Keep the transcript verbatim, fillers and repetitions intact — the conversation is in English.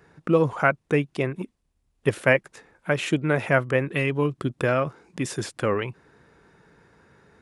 blow had taken effect, I should not have been able to tell this story.